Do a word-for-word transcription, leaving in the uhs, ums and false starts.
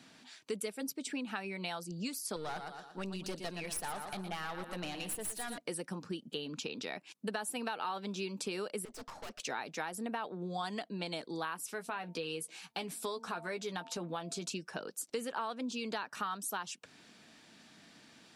The difference between how your nails used to look when you did them yourself and now with the Mani system is a complete game changer. The best thing about Olive and June too is it's a quick dry. Dries in about one minute, lasts for five days, and full coverage in up to one to two coats. Visit olive and june dot com slash